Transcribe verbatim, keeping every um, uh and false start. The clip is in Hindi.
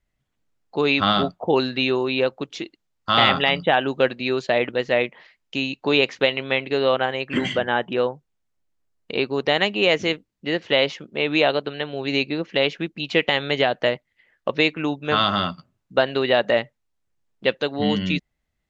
कोई हाँ बुक खोल दी हो या कुछ हाँ टाइमलाइन हाँ। चालू कर दी हो साइड बाय साइड, कि कोई एक्सपेरिमेंट के दौरान एक लूप बना दिया हो। एक होता है ना कि ऐसे, जैसे फ्लैश में भी अगर तुमने मूवी देखी हो, फ्लैश भी पीछे टाइम में जाता है और फिर एक लूप में हाँ हाँ। बंद हो जाता है जब तक वो उस हम्म। चीज